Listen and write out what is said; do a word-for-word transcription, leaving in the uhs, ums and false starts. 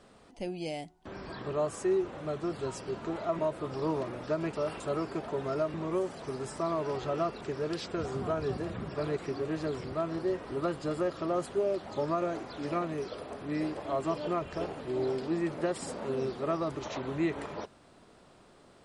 تویه براسي مدود دست بکن اما في بروان دمك شروك كمالا مرو كردستان روجالات كدرشت زندان ده دمك كدرج زندان ده لبس جزای خلاص بو كمارا ایرانی وی آزاد نکرد و وی دست غرض برچوبیک